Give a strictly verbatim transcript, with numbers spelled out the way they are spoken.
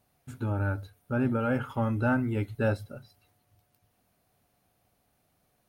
دارد ولی برای خواندن یک دست است.